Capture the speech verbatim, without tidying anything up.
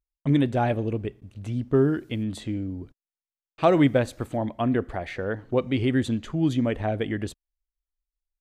I'm going to dive a little bit deeper into how do we best perform under pressure, what behaviors and tools you might have at your disposal